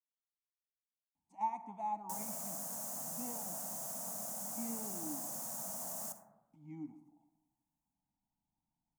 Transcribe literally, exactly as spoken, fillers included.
It's an act of adoration. This is beautiful.